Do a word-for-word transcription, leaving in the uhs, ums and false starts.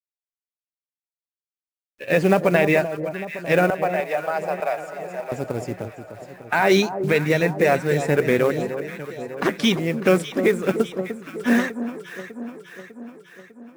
Es una panadería, era una panadería más atrás, más atrásito. Ahí vendían el pedazo de Cerberoni a quinientos pesos.